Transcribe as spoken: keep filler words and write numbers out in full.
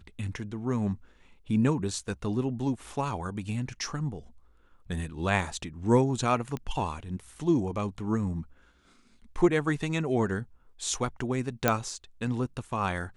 entered the room, he noticed that the little blue flower began to tremble. Then at last it rose out of the pot and flew about the room, put everything in order, swept away the dust, and lit the fire.